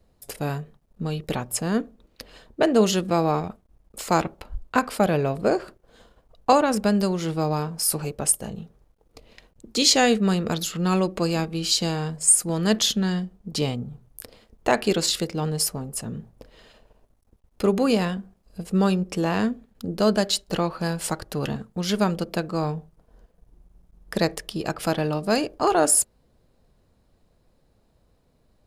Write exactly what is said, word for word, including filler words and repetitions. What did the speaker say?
mojej pracy. Będę używała farb akwarelowych oraz będę używała suchej pasteli. Dzisiaj w moim Art Journalu pojawi się słoneczny dzień, taki rozświetlony słońcem. Próbuję w moim tle dodać trochę faktury. Używam do tego kredki akwarelowej oraz